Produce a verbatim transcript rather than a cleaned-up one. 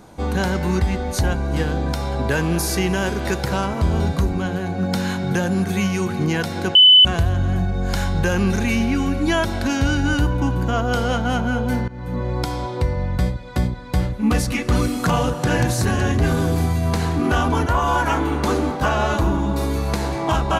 Taburi cahaya dan sinar kekaguman, dan riuhnya tepukan, dan riuhnya tepukan. Meskipun kau tersenyum, namun orang pun tahu apa